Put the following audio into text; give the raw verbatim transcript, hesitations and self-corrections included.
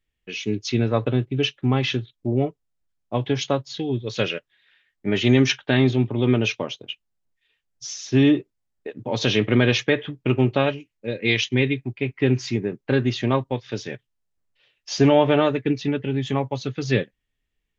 as medicinas alternativas que mais se adequam ao teu estado de saúde. Ou seja, imaginemos que tens um problema nas costas. Se, ou seja, em primeiro aspecto, perguntar a este médico o que é que a medicina tradicional pode fazer. Se não houver nada que a medicina tradicional possa fazer,